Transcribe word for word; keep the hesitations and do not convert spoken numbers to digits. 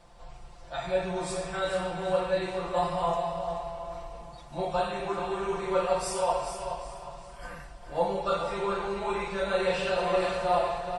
أحمده سبحانه هو الملك القهار مقلب القلوب والأبصار ومقدر الأمور كما يشاء ويختار.